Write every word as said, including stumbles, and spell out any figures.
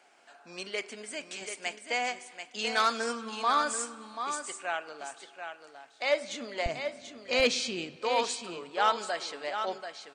milletimize kesmekte inanılmaz istikrarlılar. Ez cümle eşi, dostu, yandaşı ve